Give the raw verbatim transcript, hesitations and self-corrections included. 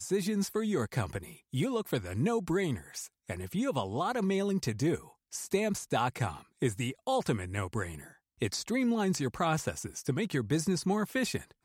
decisions for your company, you look for the no-brainers. And if you have a lot of mailing to do, Stamps dot com is the ultimate no-brainer. It streamlines your processes to make your business more efficient,